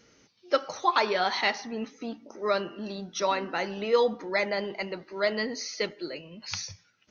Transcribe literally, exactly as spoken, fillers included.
The choir has been frequently joined by Leo Brennan and the Brennan siblings.